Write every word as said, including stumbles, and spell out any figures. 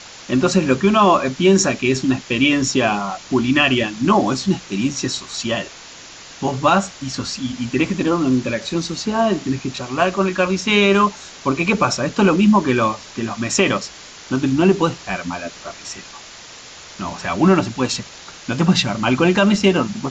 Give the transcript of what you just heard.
Entonces lo que uno piensa que es una experiencia culinaria, no, es una experiencia social. Vos vas y, so y tenés que tener una interacción social, tenés que charlar con el carnicero, porque ¿qué pasa? Esto es lo mismo que los, que los meseros. No, te, no le podés caer mal a tu carnicero. No, o sea, uno no se puede no te puedes llevar mal con el carnicero, no te puedes